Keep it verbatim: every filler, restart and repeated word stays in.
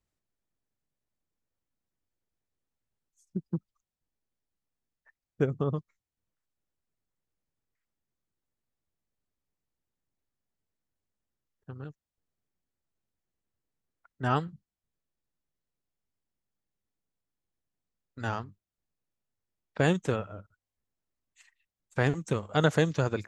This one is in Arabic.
تمام. تمام. نعم. نعم. فهمت. فهمت، أنا فهمت هذا